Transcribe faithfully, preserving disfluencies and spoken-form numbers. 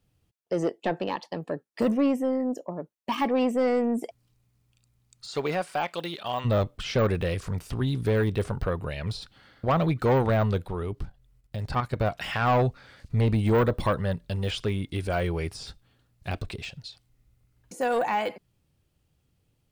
Is it jumping out to them for good reasons or bad reasons? So we have faculty on the show today from three very different programs. Why don't we go around the group and talk about how maybe your department initially evaluates applications? So at